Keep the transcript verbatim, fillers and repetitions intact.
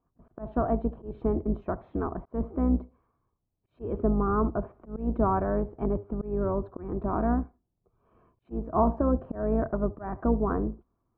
special education instructional assistant. She is a mom of three daughters and a three-year-old granddaughter. She's also a carrier of a B R C A one,